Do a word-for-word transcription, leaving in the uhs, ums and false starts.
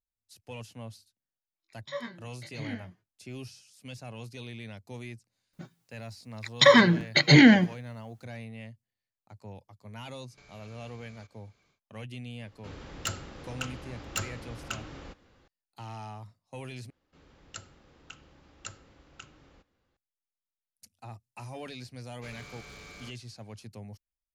spoločnosť tak rozdelená. Či už sme sa rozdelili na COVID, teraz nás rozdeluje vojna na Ukrajine ako, ako národ, ale zároveň ako rodiny, ako komunity, ako priateľstva. A hovorili sme a, a hovorili sme zároveň, ako ide sa voči tomu